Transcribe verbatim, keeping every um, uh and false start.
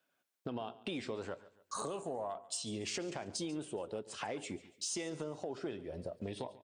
那么 D 说的是合伙企业生产经营所得采取先分后税的原则，没错。